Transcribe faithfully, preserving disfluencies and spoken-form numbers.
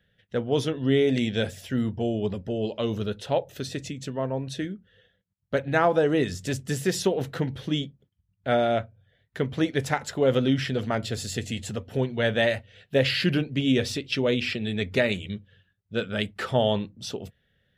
there wasn't really the through ball or the ball over the top for City to run onto. But now there is. Does does this sort of complete uh, complete the tactical evolution of Manchester City to the point where there there shouldn't be a situation in a game that they can't sort of